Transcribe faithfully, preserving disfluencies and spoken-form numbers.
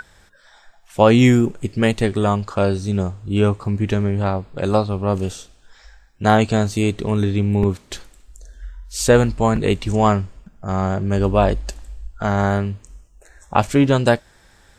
For you, it may take long because you know your computer may have a lot of rubbish. Now you can see it only removed seven point eight one uh, megabyte, and after you done that,